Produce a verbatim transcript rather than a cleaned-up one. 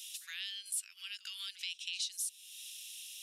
Friends, I want to go on vacation.